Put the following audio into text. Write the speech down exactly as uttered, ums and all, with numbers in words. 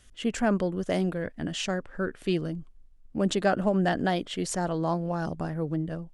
She trembled with anger and a sharp, hurt feeling. When she got home that night, she sat a long while by her window.